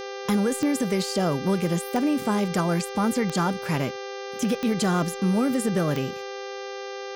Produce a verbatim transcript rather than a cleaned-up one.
And listeners of this show will get a seventy-five dollars sponsored job credit to get your jobs more visibility.